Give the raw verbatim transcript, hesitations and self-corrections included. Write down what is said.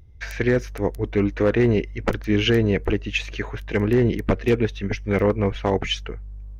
средство удовлетворения и продвижения политических устремлений и потребностей международного сообщества.